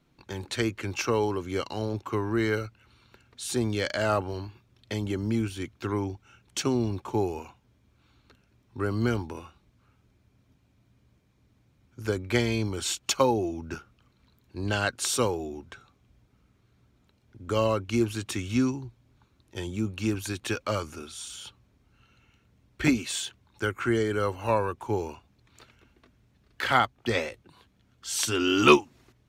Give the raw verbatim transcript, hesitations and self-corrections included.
and take control of your own career, send your album and your music through TuneCore. Remember, the game is told, not sold. God gives it to you, and you gives it to others. Peace, the creator of horrorcore. Cop that. Salute.